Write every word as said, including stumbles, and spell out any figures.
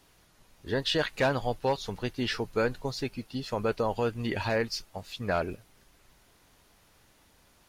Jahangir Khan remporte son British Open consécutif en battant Rodney Eyles en finale.